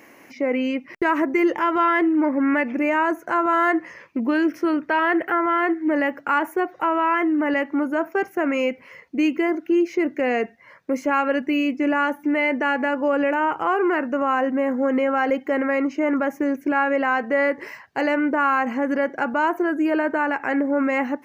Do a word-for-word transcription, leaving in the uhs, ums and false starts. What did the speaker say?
शरीफ, शाहदिल अवान, मोहम्मद रियाज अवान, गुल सुल्तान अवान, मलक आसफ अवान, मलक मुजफ्फर समेत दीगर की शिरकत। मुशावरती इजलास में दादा गोलड़ा और मर्दवाल में होने वाले कन्वेंशन बसिलसिला विलादत अलमदार हज़रत अब्बास रज़ी अल्लाह ताला अन्हो में